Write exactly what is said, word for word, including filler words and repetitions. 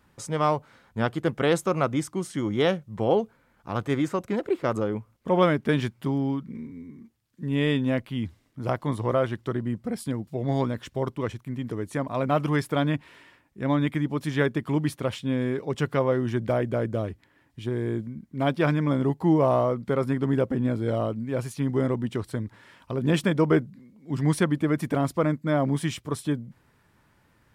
Sneval, nejaký ten priestor na diskusiu je, bol, ale tie výsledky neprichádzajú. Problém je ten, že tu nie je nejaký zákon zhora, že ktorý by presne pomohol nejak športu a všetkým týmto veciam, ale na druhej strane ja mám niekedy pocit, že aj tie kluby strašne očakávajú, že daj, daj, daj. Že natiahnem len ruku a teraz niekto mi dá peniaze a ja si s nimi budem robiť, čo chcem. Ale v dnešnej dobe už musia byť tie veci transparentné a musíš proste